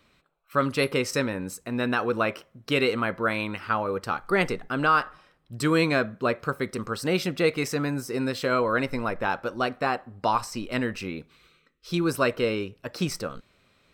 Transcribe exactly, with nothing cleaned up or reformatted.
from J K. Simmons, and then that would like get it in my brain how I would talk. Granted, I'm not doing a like perfect impersonation of J K. Simmons in the show or anything like that, but like that bossy energy, he was like a, a keystone.